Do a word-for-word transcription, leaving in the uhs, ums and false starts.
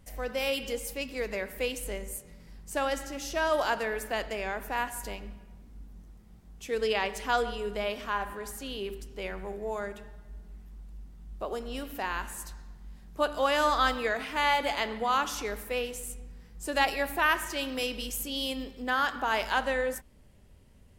for they disfigure their faces, so as to show others that they are fasting. Truly I tell you, they have received their reward. But when you fast, put oil on your head and wash your face, so that your fasting may be seen not by others,